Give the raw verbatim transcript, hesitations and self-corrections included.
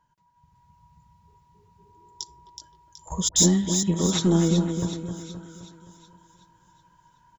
уже его знаю